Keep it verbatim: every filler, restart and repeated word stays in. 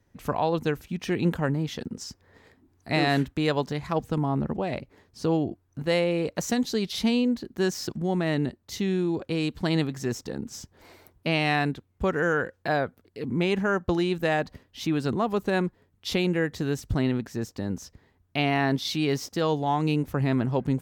for all of their future incarnations and Oof. be able to help them on their way. So they essentially chained this woman to a plane of existence and put her, uh, made her believe that she was in love with him, chained her to this plane of existence, and she is still longing for him and hoping